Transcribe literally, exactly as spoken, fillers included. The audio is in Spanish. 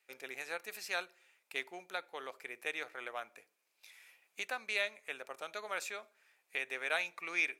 inteligencia artificial que cumpla con los criterios relevantes. Y también el Departamento de Comercio eh, deberá incluir